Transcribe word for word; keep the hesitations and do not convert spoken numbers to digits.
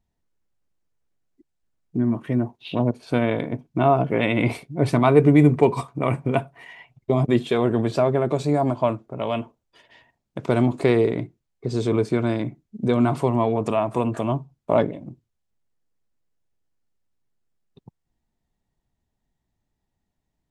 Me imagino. Pues, eh, nada, que o sea, me ha deprimido un poco, la verdad, como has dicho, porque pensaba que la cosa iba mejor, pero bueno, esperemos que, que se solucione de una forma u otra pronto, ¿no? Para que...